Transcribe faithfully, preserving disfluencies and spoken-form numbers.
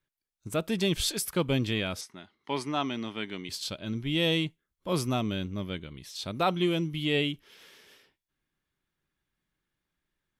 Za tydzień wszystko będzie jasne. Poznamy nowego mistrza N B A, poznamy nowego mistrza W N B A.